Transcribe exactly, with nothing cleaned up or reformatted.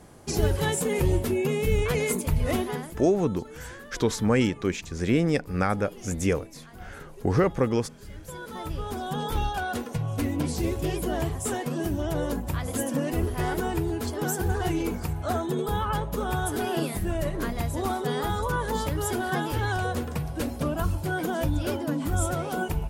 По поводу, что с моей точки зрения надо сделать. Уже проголосовали.